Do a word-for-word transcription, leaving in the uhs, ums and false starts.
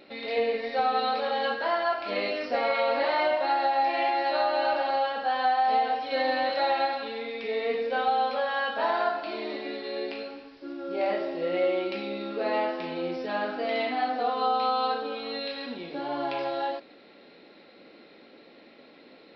It's all about you, it's all about, it's all about you, it's all about you. Yesterday you asked me something I thought